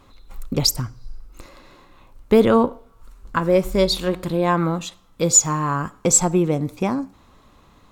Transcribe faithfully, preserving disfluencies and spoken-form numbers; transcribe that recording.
Ya está. Pero a veces recreamos esa, esa vivencia